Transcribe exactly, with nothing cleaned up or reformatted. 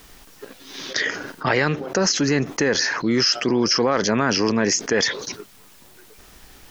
Аянтта студенттер, уюштуруучулар жана журналисттер.